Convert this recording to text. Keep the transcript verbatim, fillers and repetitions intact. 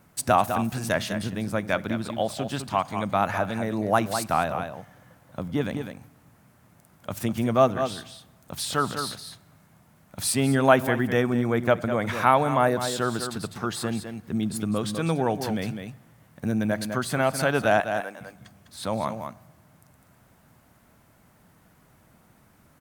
stuff and possessions and things like that, but he was also just talking about having a lifestyle of giving, of thinking of others, of service, of seeing your life every day when you wake up and going, how am I of service to the person that means the most in the world to me, and then the next person outside of that, and so on.